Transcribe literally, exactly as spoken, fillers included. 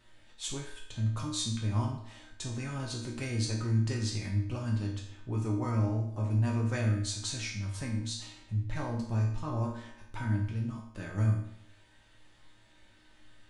Swift and constantly on, till the eyes of the gazer grew dizzy and blinded with the whirl of a never-varying succession of things impelled by a power apparently not their own.